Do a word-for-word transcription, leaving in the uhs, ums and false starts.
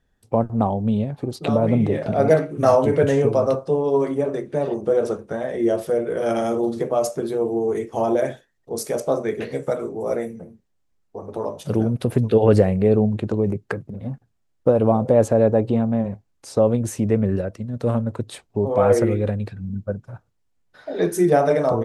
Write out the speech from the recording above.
Spot Naomi है, फिर उसके बाद नाओमी हम है, देख लेंगे अगर नाओमी बाकी पे कुछ नहीं हो पाता शुरुआत। तो यार देखते हैं, रूम पे कर सकते हैं या फिर रूम के पास पे जो वो एक हॉल है उसके आसपास देख लेंगे, पर वो अरेंजमेंट वो थोड़ा मुश्किल है। रूम तो फिर दो हो जाएंगे, रूम की तो कोई दिक्कत नहीं है। पर वहाँ पे ऐसा रहता कि हमें सर्विंग सीधे मिल जाती ना, तो हमें कुछ वो पार्सल वही, वगैरह नहीं करना पड़ता। लेट्स सी, जहाँ तक नाओमी तो